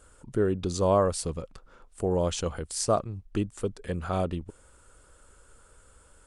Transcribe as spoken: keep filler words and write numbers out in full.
very desirous of it, for I shall have Sutton, Bedford, and Hardy.